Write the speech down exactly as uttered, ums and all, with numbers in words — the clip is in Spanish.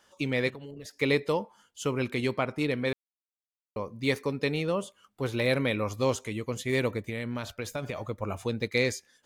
y me dé como un esqueleto sobre el que yo partir en vez de diez contenidos, pues leerme los dos que yo considero que tienen más prestancia o que por la fuente que es